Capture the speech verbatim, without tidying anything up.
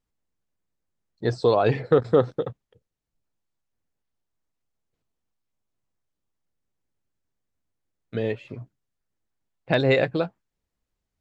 ايه السرعة دي؟ ماشي. هل هي أكلة؟